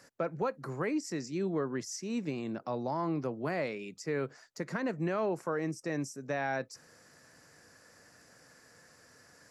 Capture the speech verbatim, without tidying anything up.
but what graces you were receiving along the way to, to kind of know, for instance, that